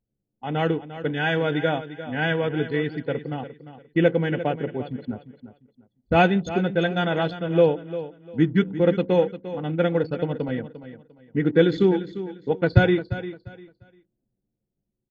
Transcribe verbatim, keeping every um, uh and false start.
ఆనాడు ఒక న్యాయవాదిగా న్యాయవాదుల జేఏసీ తరఫున కీలకమైన పాత్ర పోషించినారు. సాధించుకున్న తెలంగాణ రాష్ట్రంలో విద్యుత్ కొరతతో మనందరం కూడా సతమతమయ్యాం. మీకు తెలుసు, ఒక్కసారి